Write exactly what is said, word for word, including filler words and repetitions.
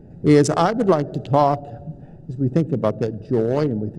is I would like to talk, as we think about that joy and we